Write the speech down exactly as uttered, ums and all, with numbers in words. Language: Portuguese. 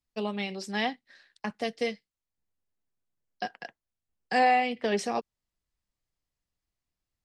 pelo menos, né? Até ter. É, então, isso é uma.